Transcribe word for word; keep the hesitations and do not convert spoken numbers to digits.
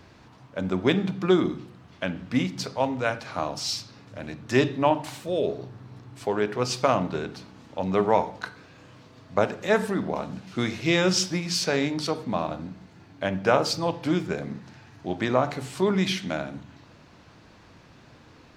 And the wind blew and beat on that house, and it did not fall, for it was founded on the rock. But everyone who hears these sayings of mine and does not do them will be like a foolish man